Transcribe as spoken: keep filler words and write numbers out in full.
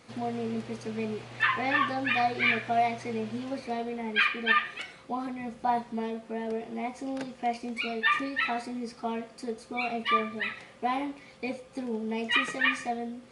Morning in Pennsylvania. Random died in a car accident. He was driving at a speed of one hundred five miles per hour and accidentally crashed into a tree, causing his car to explode and kill him. Ryan lived through nineteen seventy-seven